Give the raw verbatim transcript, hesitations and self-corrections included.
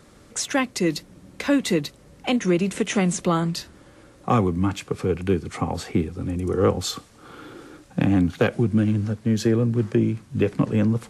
extracted, coated and readied for transplant. I would much prefer to do the trials here than anywhere else, and that would mean that New Zealand would be definitely in the